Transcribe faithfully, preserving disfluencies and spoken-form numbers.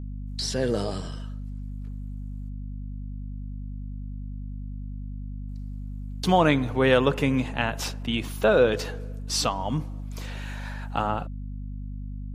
Selah. This morning we are looking at the third psalm. Uh,